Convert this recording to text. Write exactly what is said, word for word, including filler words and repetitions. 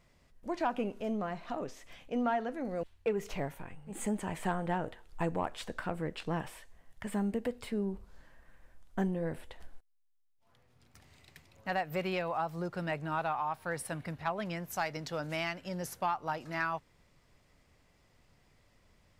We're talking in my house, in my living room. It was terrifying. Since I found out, I watch the coverage less because I'm a bit too unnerved. Now, that video of Luka Magnotta offers some compelling insight into a man in the spotlight now.